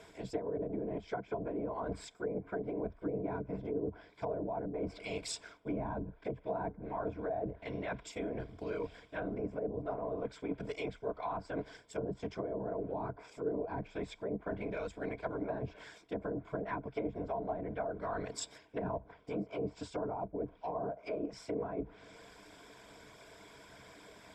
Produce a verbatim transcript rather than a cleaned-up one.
Today we're going to do an instructional video on screen printing with Green Gap's new color water-based inks. We have Pitch Black, Mars Red, and Neptune Blue. Now these labels not only look sweet, but the inks work awesome. So in this tutorial we're going to walk through actually screen printing those. We're going to cover mesh, different print applications on light and dark garments. Now these inks to start off with are a semi